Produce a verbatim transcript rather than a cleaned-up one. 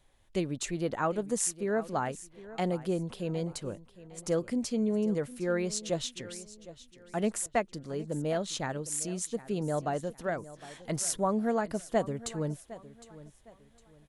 They retreated out of the sphere of light and again came into it, still continuing their furious gestures. Unexpectedly, the male shadow seized the female by the throat and swung her like a feather to and fro.